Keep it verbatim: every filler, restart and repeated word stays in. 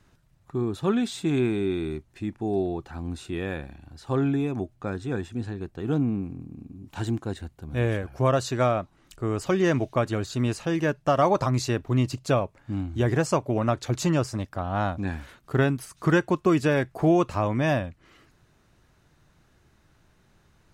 그 설리 씨 비보 당시에 설리의 목까지 열심히 살겠다 이런 다짐까지 했다면서요. 네, 구하라 씨가 그 설리의 목까지 열심히 살겠다라고 당시에 본인이 직접 음. 이야기를 했었고 워낙 절친이었으니까 네. 그랬, 그랬고 또 이제 그 다음에